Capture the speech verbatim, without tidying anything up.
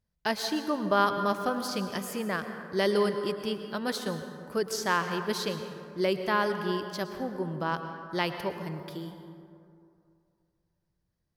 ꯑꯁꯤꯒꯨꯝꯕ ꯃꯐꯝꯁꯤꯡ ꯑꯁꯤꯅ ꯂꯂꯣꯟ ꯏꯇꯤꯛ ꯑꯃꯁꯨꯡ ꯈꯨꯠ ꯁꯥ ꯍꯩꯕꯁꯤꯡ ꯂꯩꯇꯥꯜꯒꯤ ꯆꯐꯨꯒꯨꯝꯕ ꯂꯥꯏꯊꯣꯛꯍꯟꯈꯤ꯫